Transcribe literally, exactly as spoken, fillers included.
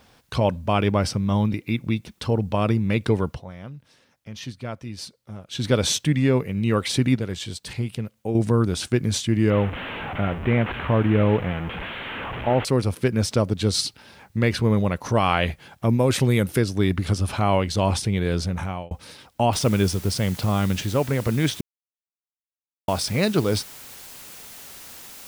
called Body by Simone, the eight-week total body makeover plan. And she's got these, uh, she's got a studio in New York City that has just taken over, this fitness studio, uh, dance, cardio, and all sorts of fitness stuff that just makes women want to cry emotionally and physically because of how exhausting it is and how awesome it is at the same time. And she's opening up a new studio in Los Angeles.